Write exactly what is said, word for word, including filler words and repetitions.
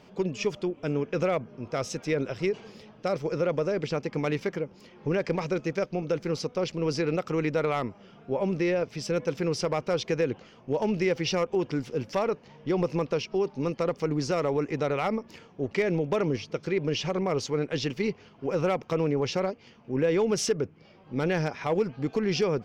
كنت شفتوا أنه الإضراب نتاع الست أيام الأخير، تعرفوا إضراب هذا باش نعطيكم عليه فكرة، هناك محضر اتفاق ممضى ألفين وستة عشر من وزير النقل والإدارة العامة، وأمضي في سنة ألفين وسبعة عشر كذلك، وأمضي في شهر أوت الفارط يوم ثمانية عشر أوت من طرف الوزارة والإدارة العامة، وكان مبرمج تقريبا من شهر مارس ولا نأجل فيه، وإضراب قانوني وشرعي. ولا يوم السبت معناها حاولت بكل جهد